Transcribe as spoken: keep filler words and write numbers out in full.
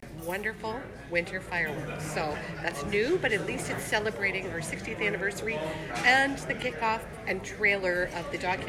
Wonderful winter fireworks. So that's new, but at least it's celebrating our sixtieth anniversary and the kickoff and trailer of the documentary